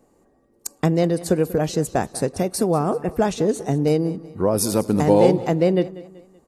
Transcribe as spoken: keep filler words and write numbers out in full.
And then it sort of flushes back. So it takes a while. It flushes and then... rises up in the bowl. Then, and then it